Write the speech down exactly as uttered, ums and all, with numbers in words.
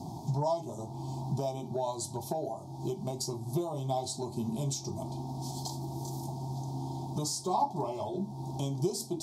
brighter than it was before. It makes a very nice looking instrument. The stop rail in this particular